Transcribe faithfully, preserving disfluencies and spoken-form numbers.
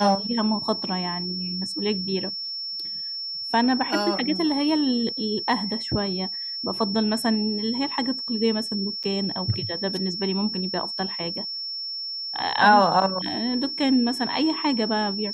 اه. فيها مخاطرة، يعني مسؤولية كبيرة. فأنا بحب اه. الحاجات اه. اللي هي ال- الأهدى شوية. بفضل مثلا اللي هي الحاجات التقليدية، مثلا دكان أو كده، ده بالنسبة لي ممكن يبقى أفضل حاجة. أو اه. اه. دكان مثلا، أي حاجة بقى